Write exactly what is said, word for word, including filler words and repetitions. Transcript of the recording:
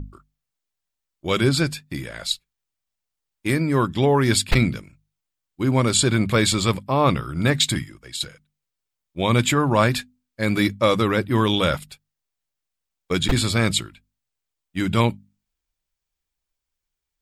"What is it?" he asked. "In your glorious kingdom, we want to sit in places of honor next to you," they said. "One at your right and the other at your left." But Jesus answered, "You don't